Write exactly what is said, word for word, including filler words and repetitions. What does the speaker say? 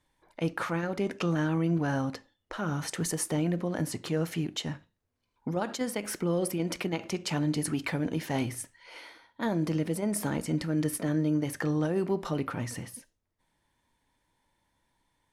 A crowded, glowering world, path to a sustainable and secure future. Rogers explores the interconnected challenges we currently face and delivers insights into understanding this global polycrisis.